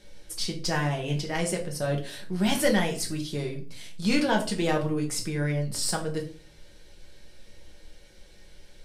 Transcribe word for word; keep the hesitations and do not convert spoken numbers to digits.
today, and today's episode resonates with you. You'd love to be able to experience some of the